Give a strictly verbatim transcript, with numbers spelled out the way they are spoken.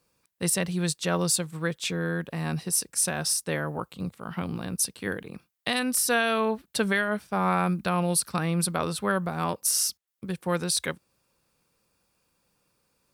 They said he was jealous of Richard and his success there working for Homeland Security. And so to verify Donald's claims about his whereabouts before this